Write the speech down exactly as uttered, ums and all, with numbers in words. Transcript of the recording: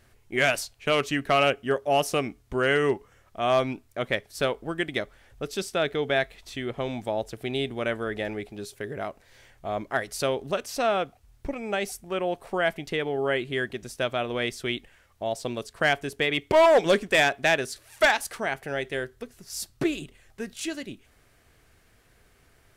Yes, shout out to you, Kana. You're awesome, bro. Um, okay, so we're good to go. Let's just uh, go back to home vault. If we need whatever again, we can just figure it out. Um, all right, so let's uh, put a nice little crafting table right here. Get this stuff out of the way. Sweet. Awesome. Let's craft this baby. Boom! Look at that. That is fast crafting right there. Look at the speed, the agility.